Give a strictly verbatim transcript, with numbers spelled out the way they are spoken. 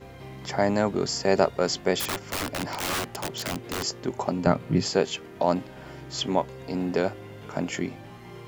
China will set up a special fund and hire top scientists to conduct research on smog in the country.